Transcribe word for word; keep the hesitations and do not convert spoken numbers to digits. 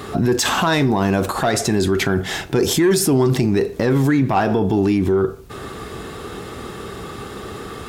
the timeline of Christ and his return. But here's the one thing that every Bible believer